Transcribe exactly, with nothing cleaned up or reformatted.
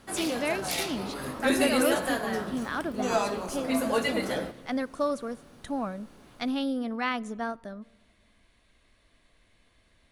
seemed very strange. From the ghost people who came out of the house with Caitlin, and their clothes were torn and hanging in rags about them.